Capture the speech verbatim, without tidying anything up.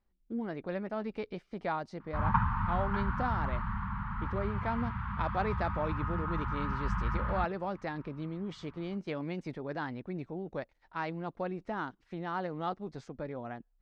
una di quelle metodiche efficaci per aumentare i tuoi income a parità poi di volume di clienti gestiti, o alle volte anche diminuisci i clienti e aumenti i tuoi guadagni, quindi comunque hai una qualità finale, un output superiore.